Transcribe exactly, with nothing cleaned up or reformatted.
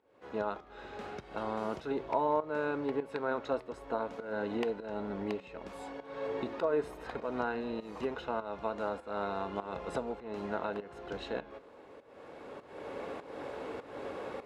E, czyli one mniej więcej mają czas dostawy jeden miesiąc. I to jest chyba największa wada za zamówień na AliExpressie.